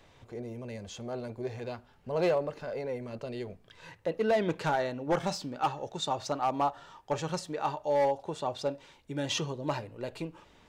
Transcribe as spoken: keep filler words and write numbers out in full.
inay imanayaan Soomaaliland gudaheeda ma laga yaabo marka inay imaadaan iyagu ilaa imkaan war rasmi ah oo ku saabsan ama qorshe rasmi ah oo ku saabsan imaanshahooda ma hayno laakiin